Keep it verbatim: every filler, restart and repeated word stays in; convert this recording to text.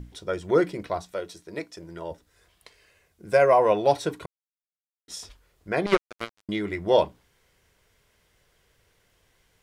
to those working class voters that nicked in the North, there are a lot of many of them newly won.